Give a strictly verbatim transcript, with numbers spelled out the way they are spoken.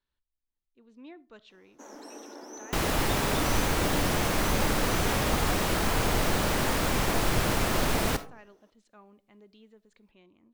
It was mere butchery. Of his own and the deeds of his companions.